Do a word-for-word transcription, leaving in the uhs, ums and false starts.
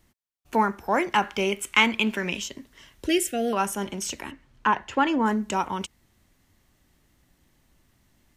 For important updates and information, please follow us on Instagram at twenty-one dot on.